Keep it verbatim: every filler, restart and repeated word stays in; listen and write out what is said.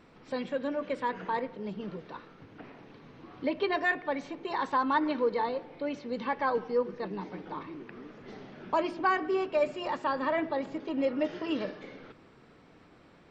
संशोधनों के साथ पारित नहीं होता। लेकिन अगर परिस्थिति असामान्य हो जाए तो इस विधा का उपयोग करना पड़ता है, और इस बार भी एक ऐसी असाधारण परिस्थिति निर्मित हुई है